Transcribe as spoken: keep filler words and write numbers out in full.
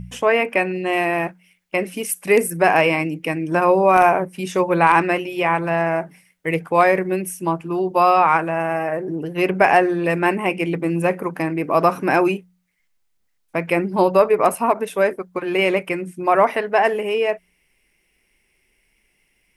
شوية كان كان في ستريس بقى، يعني كان اللي هو في شغل عملي على requirements مطلوبة، على غير بقى المنهج اللي بنذاكره كان بيبقى ضخم قوي. فكان الموضوع بيبقى صعب شوية في الكلية، لكن في مراحل بقى اللي هي